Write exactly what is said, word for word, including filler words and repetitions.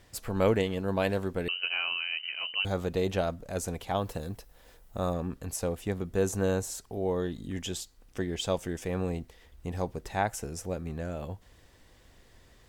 was promoting and remind everybody you have a day job as an accountant. Um, and so if you have a business or you're just for yourself or your family need help with taxes, let me know.